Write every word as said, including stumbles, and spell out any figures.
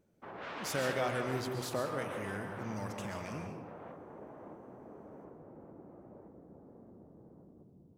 Sarah got her musical start right here in North County.